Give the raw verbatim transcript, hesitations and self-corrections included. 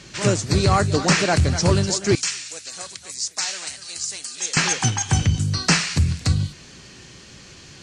Because we are the ones that are controlling the street. With the help of Crazy Spider and Insane Lip.